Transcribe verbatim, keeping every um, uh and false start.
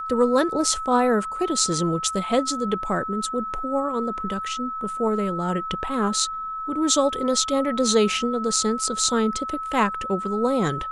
the relentless fire of criticism which the heads of the departments would pour on the production before they allowed it to pass would result in a standardization of the sense of scientific fact over the land.